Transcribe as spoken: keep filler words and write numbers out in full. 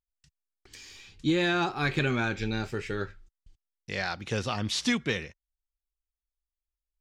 Yeah, I can imagine that for sure. Yeah, because I'm stupid.